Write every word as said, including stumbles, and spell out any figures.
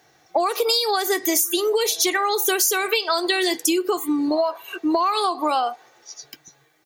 Orkney was a distinguished general serving under the Duke of Mar- Marlborough.